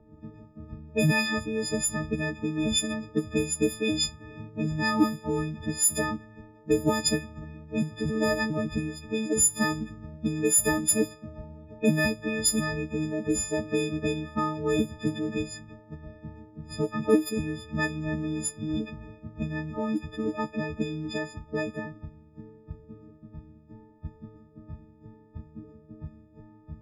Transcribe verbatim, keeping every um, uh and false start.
The navigators have the navigation to face the fish, and now I'm going to stop the water into what I want to be the stand in the center. And I personality that is a very very far way to do this. So I'm going to use my enemy speed, and I'm going to apply the aim just like that.